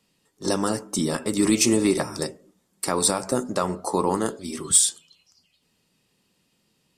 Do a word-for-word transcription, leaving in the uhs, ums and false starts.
La malattia è di origine virale, causata da un coronavirus.